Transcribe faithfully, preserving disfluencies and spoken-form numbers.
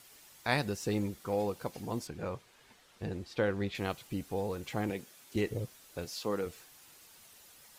I had the same goal a couple months ago and started reaching out to people and trying to get yeah. a sort of